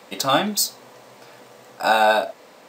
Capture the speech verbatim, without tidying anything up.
times. Uh,